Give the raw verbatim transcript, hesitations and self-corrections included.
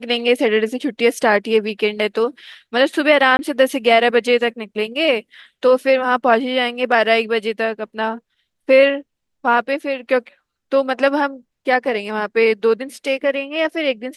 निकलेंगे, सैटरडे से छुट्टियां स्टार्ट ही है, वीकेंड है तो मतलब सुबह आराम से दस से ग्यारह बजे तक निकलेंगे। तो फिर वहां पहुंच ही जाएंगे बारह एक बजे तक अपना। फिर वहां पे फिर क्योंकि तो मतलब हम क्या करेंगे वहां पे, दो दिन स्टे करेंगे या फिर एक दिन